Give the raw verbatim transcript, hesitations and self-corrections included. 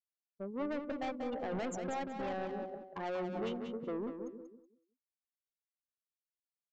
Can you recommend me a restaurant near Irving Place?